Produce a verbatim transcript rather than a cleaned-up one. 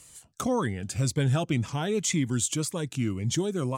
Corient has been helping high achievers just like you enjoy their life